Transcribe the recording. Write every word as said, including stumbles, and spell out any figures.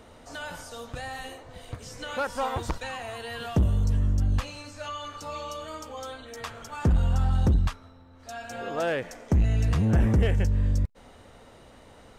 Not so bad, it's not That's so awesome. bad at all. My leaves on cold, I'm wondering why. Got